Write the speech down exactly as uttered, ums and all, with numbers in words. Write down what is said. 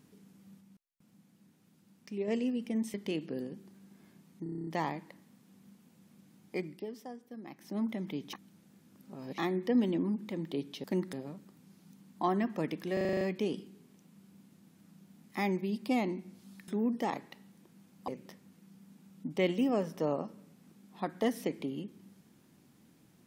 Clearly we can see a table that it gives us the maximum temperature and the minimum temperature on a particular day, and we can conclude that Delhi was the hottest city